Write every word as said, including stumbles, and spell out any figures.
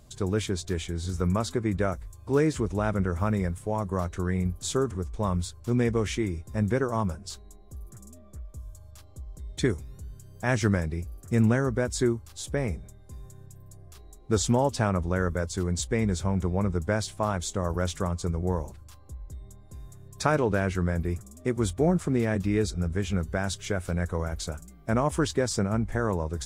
delicious dishes is the Muscovy duck, glazed with lavender honey and foie gras terrine, served with plums, umeboshi, and bitter almonds. two. Azurmendi, in Larabetzu, Spain. The small town of Larabetzu in Spain is home to one of the best five-star restaurants in the world. Titled Azurmendi, it was born from the ideas and the vision of Basque chef Eneko Axa, and offers guests an unparalleled experience.